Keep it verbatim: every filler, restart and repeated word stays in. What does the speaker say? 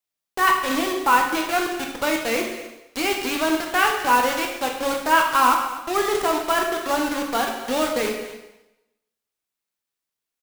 एहन पाठ्यक्रम सिखबैत अछि जे जीवंतता, शारीरिक कठोरता आ पूर्ण संपर्क द्वंद्व पर जोर दैत अछि।